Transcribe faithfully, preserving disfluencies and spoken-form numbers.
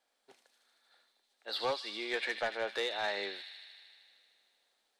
As well as the Yu-Gi-Oh! Trade Finder update, I've